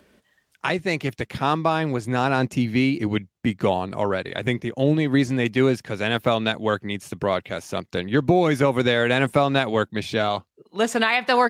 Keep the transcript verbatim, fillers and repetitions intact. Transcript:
I think if the combine was not on T V, it would be gone already. I think the only reason they do is because N F L Network needs to broadcast something. Your boys over there at N F L Network, Michelle. Listen, I have to work